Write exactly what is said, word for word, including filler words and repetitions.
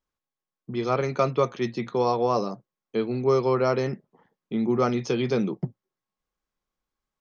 Bigarren kantua kritikoagoa da, egungo egoeraren inguruan hitz egiten du.